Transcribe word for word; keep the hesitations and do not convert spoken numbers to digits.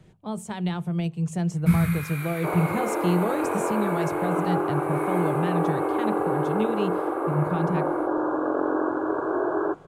Well, it's time now for Making Sense of the Markets with Lori Pinkowski. Lori's the Senior Vice President and Portfolio Manager at Canaccord Genuity. You can contact